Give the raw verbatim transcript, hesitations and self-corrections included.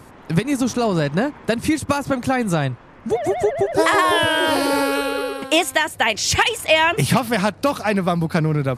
wenn ihr so schlau seid, ne? Dann viel Spaß beim Kleinsein. Wupp, wupp, wupp, wupp. Ah, ist das dein Scheiß Ernst? Ich hoffe, er hat doch eine Bambukanone dabei.